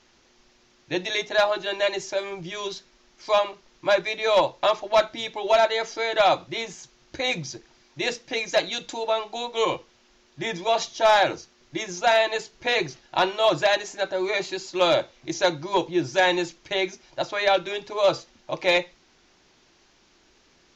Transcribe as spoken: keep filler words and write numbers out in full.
They deleted one hundred ninety-seven views from my video. And for what people? What are they afraid of? These pigs. These pigs at YouTube and Google. These Rothschilds. These Zionist pigs. And no, Zionist is not a racist slur. It's a group. You Zionist pigs. That's what y'all doing to us. Okay?